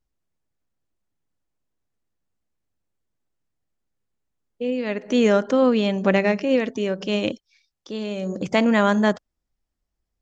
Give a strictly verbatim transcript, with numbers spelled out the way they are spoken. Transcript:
Qué divertido, todo bien por acá, qué divertido, que, que está en una banda.